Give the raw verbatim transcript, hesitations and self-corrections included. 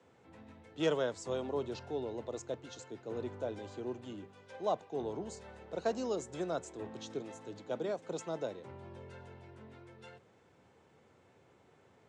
Первая в своем роде школа лапароскопической колоректальной хирургии LabColor.Rus проходила с двенадцатого по четырнадцатое декабря в Краснодаре.